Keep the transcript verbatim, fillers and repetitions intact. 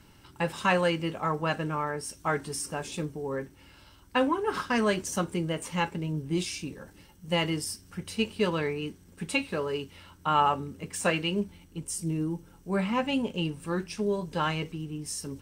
I've highlighted our webinars, our discussion board. I want to highlight something that's happening this year that is particularly, particularly um, exciting. It's new. We're having a virtual diabetes symposium.